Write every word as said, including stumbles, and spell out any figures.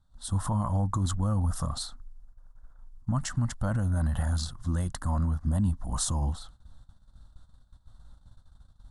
So far all goes well with us. Much, much better than it has of late gone with many poor souls.